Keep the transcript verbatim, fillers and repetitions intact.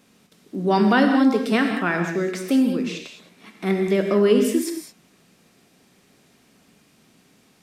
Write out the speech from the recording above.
One by one the campfires were extinguished, and the oasis